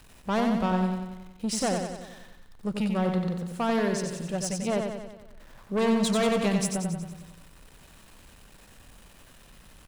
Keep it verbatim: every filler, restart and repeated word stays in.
By and by, he said, looking right into the fire as if addressing it, "Wings right against them."